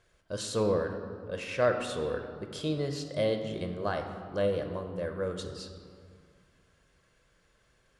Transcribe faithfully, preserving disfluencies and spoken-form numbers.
A sword, a sharp sword, the keenest edge in life, lay among their roses.